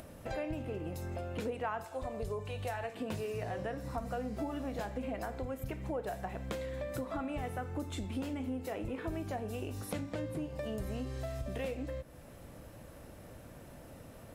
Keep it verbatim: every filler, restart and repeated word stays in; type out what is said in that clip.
करने के लिए कि भाई रात को हम भिगो के क्या रखेंगे, अगर हम कभी भूल भी जाते हैं ना तो वो स्किप हो जाता है। तो हमें ऐसा कुछ भी नहीं चाहिए, हमें चाहिए एक सिंपल सी इजी ड्रिंक